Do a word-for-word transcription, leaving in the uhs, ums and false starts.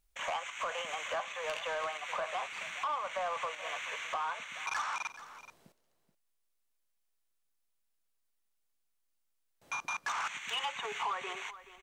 Transporting industrial drilling equipment. All available units respond. Units reporting.